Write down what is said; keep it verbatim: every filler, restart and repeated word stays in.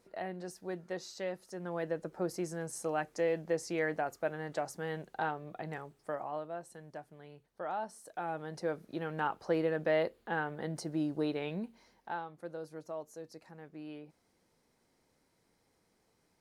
And just with the shift in the way that the postseason is selected this year, that's been an adjustment, um, I know, for all of us and definitely for us, um, and to have, you know, not played it a bit um, and to be waiting um, for those results. So to kind of be